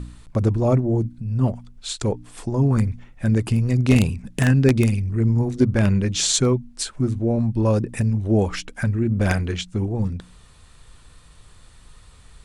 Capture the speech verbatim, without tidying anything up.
But the blood would not stop flowing, and the king again and again removed the bandage soaked with warm blood and washed and rebandaged the wound.